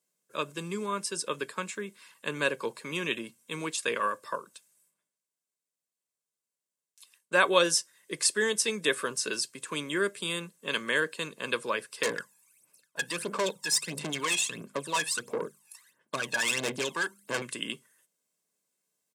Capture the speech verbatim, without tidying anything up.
of the nuances of the country and medical community in which they are a part. That was experiencing differences between European and American end-of-life care. A Difficult Discontinuation of Life Support by Diana Gilbert, M D,